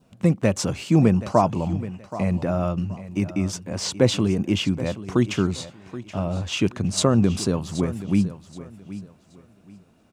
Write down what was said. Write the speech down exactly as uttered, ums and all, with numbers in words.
think that's a human problem, and um, it is especially an issue that preachers uh, should concern themselves with. We